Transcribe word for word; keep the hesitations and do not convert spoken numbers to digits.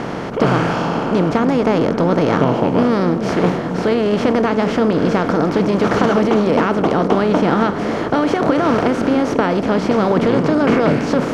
对吧？你们家那一代也多的呀。哦，好吧。嗯，行。所以先跟大家声明一下，可能最近就看到这野鸭子比较多一些哈。呃，我先回到我们 S B S 吧，一条新闻，我觉得真的是是。